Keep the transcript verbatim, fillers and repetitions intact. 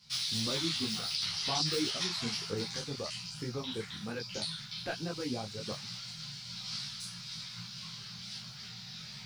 ꯃꯔꯤꯒꯨꯝꯕ ꯄꯥꯝꯕꯩ ꯑꯃꯁꯨꯡ ꯑꯣꯏꯔꯛꯀꯗꯕ ꯐꯤꯚꯝꯒꯒꯤ ꯃꯔꯛꯇ ꯇꯠꯅꯕ ꯌꯥꯗ꯭ꯔꯕ